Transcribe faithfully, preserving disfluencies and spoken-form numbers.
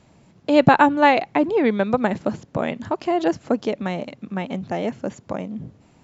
Eh but I'm like I need to remember my first point how can I just forget my my entire first point